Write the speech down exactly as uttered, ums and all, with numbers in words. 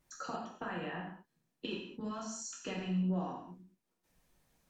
caught fire. It was getting warm.